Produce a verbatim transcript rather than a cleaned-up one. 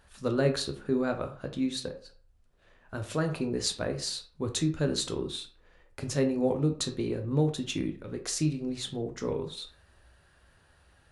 for the legs of whoever had used it, and flanking this space were two pedestals containing what looked to be a multitude of exceedingly small drawers.